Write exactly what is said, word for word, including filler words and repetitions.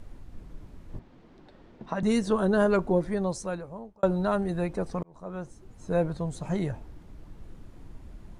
حديث أن أهلك وفينا الصالحون، قال نعم إذا كثر الخبث ثابت صحيح.